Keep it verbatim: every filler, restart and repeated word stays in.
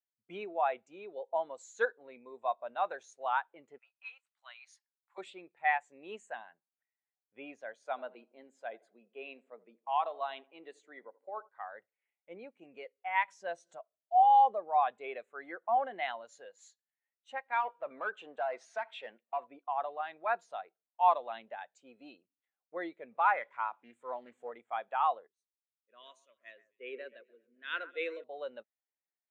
B Y D will almost certainly move up another slot into the eighth place, pushing past Nissan. These are some of the insights we gained from the Autoline Industry Report Card, and you can get access to all the raw data for your own analysis. Check out the merchandise section of the Autoline website, autoline dot T V, where you can buy a copy for only forty-five dollars. It also has data that was not available in the